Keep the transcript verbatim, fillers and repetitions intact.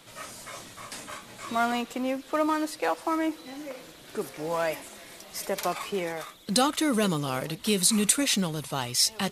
Marlene, can you put him on the scale for me? Good boy. Step up here. Doctor Remillard gives nutritional advice at